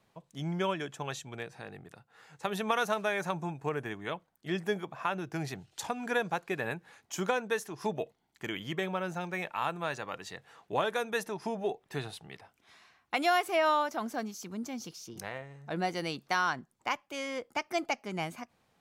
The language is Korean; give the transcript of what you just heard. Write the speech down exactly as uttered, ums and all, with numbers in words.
익명을 요청하신 분의 사연입니다. 삼십만 원 상당의 상품 보내드리고요. 일 등급 한우 등심 천 그램 받게 되는 주간 베스트 후보, 그리고 이백만 원 상당의 안마의자 받으실 월간 베스트 후보 되셨습니다. 안녕하세요. 정선희 씨, 문천식 씨. 네. 얼마 전에 있던 따뜻, 따끈따끈한 사